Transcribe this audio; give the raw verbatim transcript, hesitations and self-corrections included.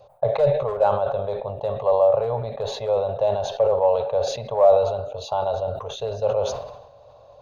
Aquest programa també contempla la reubicació d'antenes parabòliques situades en façanes en procés de restauració.